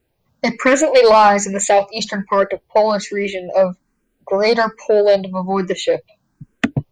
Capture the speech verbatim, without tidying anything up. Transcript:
It presently lies in the southeastern part of Polish region of Greater Poland Voivodeship.